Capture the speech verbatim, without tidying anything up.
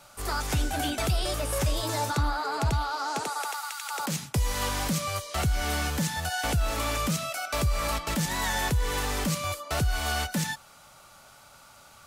Small thing can be the biggest thing of all.